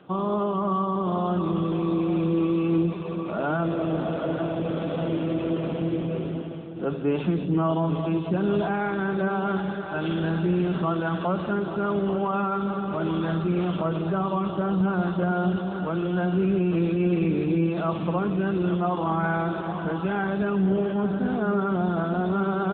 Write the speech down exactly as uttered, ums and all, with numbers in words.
سبح اسم ربك الأعلى الذي خلق فسوى والذي قدر فهدى والذي أخرج المرعى فجعله غثاء